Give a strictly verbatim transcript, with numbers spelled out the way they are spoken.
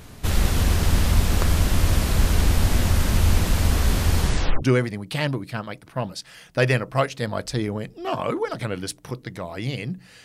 Do everything we can, but we can't make the promise. They then approached M I T and went, no, we're not going to just put the guy in.